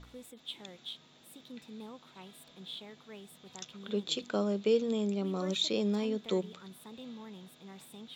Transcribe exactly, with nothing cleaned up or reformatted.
включи колыбельные для малышей на ютуб